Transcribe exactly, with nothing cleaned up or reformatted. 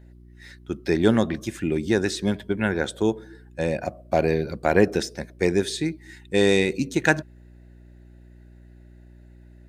Το ότι τελειώνω αγγλική φιλολογία δεν σημαίνει ότι πρέπει να εργαστώ ε, απαραι, απαραίτητα στην εκπαίδευση ε, ή και κάτι